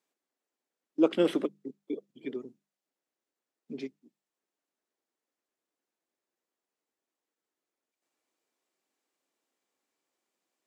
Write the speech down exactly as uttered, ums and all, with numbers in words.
Lucknow super की दूर। जी।